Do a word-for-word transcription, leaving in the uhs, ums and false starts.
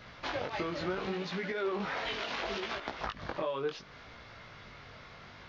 Up those mountains we go. Oh, this